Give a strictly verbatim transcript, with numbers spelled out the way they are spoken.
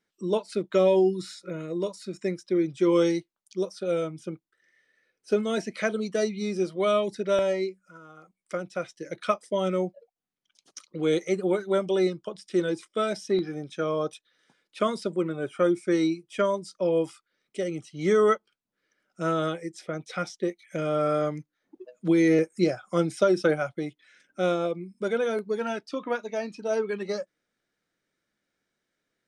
lots of goals, uh, lots of things to enjoy, lots of um, some some nice academy debuts as well today. Uh, fantastic, a cup final. We're at Wembley in Pochettino's first season in charge. Chance of winning a trophy, chance of getting into Europe. Uh, it's fantastic. Um, we're yeah, I'm so so happy. Um, we're gonna go. We're gonna talk about the game today. We're gonna get